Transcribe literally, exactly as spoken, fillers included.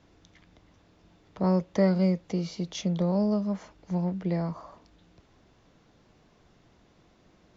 полторы тысячи долларов в рублях